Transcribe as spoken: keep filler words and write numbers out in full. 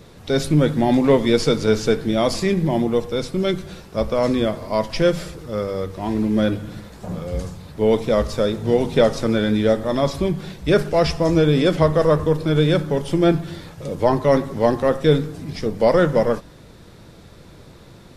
Տեսնում եք մամուլով ես էլ ձեզ հետ միասին, մամուլով տեսնում ենք դատարանի առջև կանգնում են բողոքի ակցիայի, բողոքի ակցիաներ են իրականացնում եւ պաշտպանները եւ հակառակորդները եւ փորձում են վանկարկել ինչ որ բառեր, բառակ